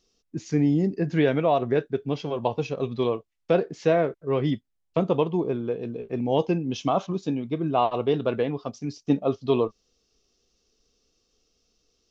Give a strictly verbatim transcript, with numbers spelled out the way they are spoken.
الصينيين قدروا يعملوا عربيات ب اتناشر و اربعتاشر الف دولار، فرق سعر رهيب. فانت برضو ال- ال- المواطن مش معاه فلوس انه يجيب العربيه اللي ب اربعين و خمسين و ستين الف دولار.